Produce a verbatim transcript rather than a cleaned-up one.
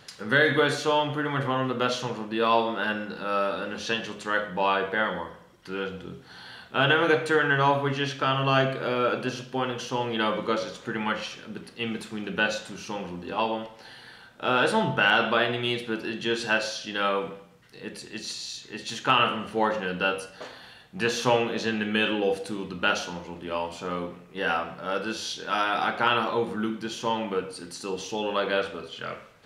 A very great song, pretty much one of the best songs of the album, and uh, an essential track by Paramore to listen to. Uh, then we got Turn It Off, which is kind of like uh, a disappointing song, you know, because it's pretty much a bit in between the best two songs of the album. Uh, it's not bad by any means, but it just has, you know, it's it's it's just kind of unfortunate that this song is in the middle of two of the best songs of the album. So yeah, uh, this uh, I kind of overlooked this song, but it's still solid, I guess. But yeah.